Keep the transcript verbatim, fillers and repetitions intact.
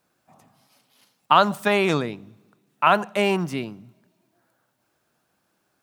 unfailing, unending,